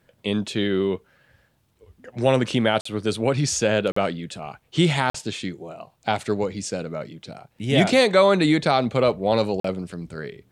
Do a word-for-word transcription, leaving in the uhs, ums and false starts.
into one of the key matches with this, what he said about Utah. He has to shoot well after what he said about Utah. Yeah. You can't go into Utah and put up one of eleven from three.